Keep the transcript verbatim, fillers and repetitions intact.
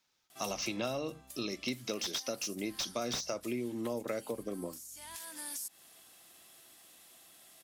A la final, l'equip dels Estats Units va establir un nou rècord del món.